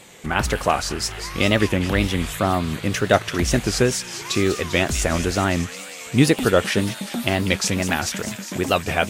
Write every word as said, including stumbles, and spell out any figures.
masterclasses in everything ranging from introductory synthesis to advanced sound design, music production, and mixing and mastering. We'd love to have you